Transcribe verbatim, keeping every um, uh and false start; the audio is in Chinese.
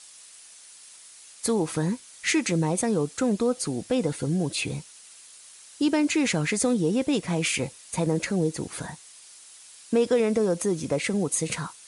祖坟是指埋葬有众多祖辈的坟墓群，一般至少是从爷爷辈开始才能称为祖坟。每个人都有自己的生物磁场，